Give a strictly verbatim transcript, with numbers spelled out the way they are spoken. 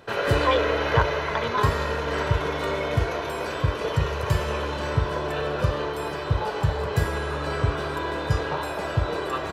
はいがあります。